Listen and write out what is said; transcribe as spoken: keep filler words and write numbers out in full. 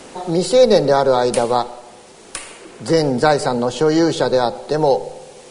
未成年である間は全財産の所有者であっても